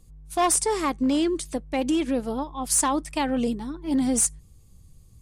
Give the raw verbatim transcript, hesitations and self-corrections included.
Foster had named the Pedee River of South Carolina in his